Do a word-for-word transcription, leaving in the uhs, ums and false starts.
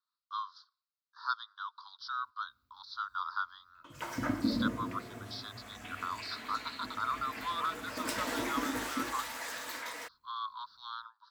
of having no culture, but also not having step over human shit in your house. I don't know, well, this is something I was uh, talking to uh, offline